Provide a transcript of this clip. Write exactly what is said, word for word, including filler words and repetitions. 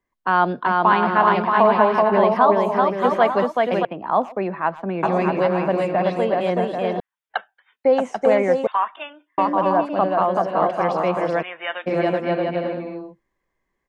Um, I find having a co-host really helps, really helps, just like with like anything else where you have somebody you're doing it with, but especially in, in a space where you're talking, whether that's Clubhouse or Twitter Spaces or any of the other